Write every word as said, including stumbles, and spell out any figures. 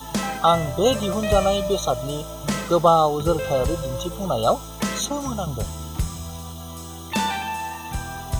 आं बे दिहुनजानाय बेसादनि गोबाव जोरथायारि दिन्थिफुंनायाव सोमोनांदों।